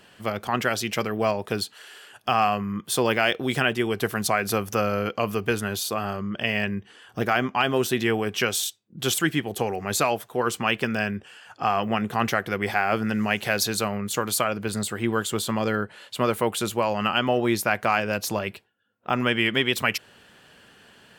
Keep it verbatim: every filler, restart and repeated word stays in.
uh, contrast each other well because um so like I we kind of deal with different sides of the of the business um and like I'm I mostly deal with just just three people total, myself, of course, Mike, and then uh one contractor that we have, and then Mike has his own sort of side of the business where he works with some other some other folks as well, and I'm always that guy that's like, I don't know, maybe maybe it's my